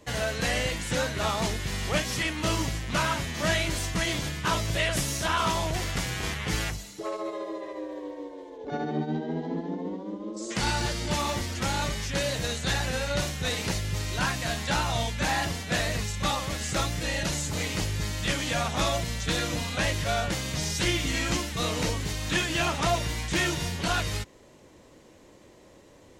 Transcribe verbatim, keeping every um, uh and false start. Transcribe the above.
Her legs are long. When she moves, my brain screams out this song. Sidewalk crouches at her feet like a dog that begs for something sweet. Do you hope to make her see you, fool? Do you hope to pluck